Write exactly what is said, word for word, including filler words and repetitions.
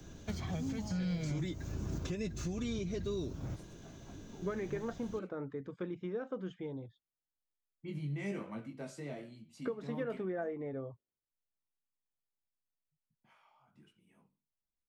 잘 풀지. 음. 둘이 걔네 둘이 해도 Bueno, ¿y qué es más importante, tu felicidad o tus bienes? Mi dinero, maldita sea. Y si Como si yo tengo no que... tuviera dinero. Ah, Dios mío.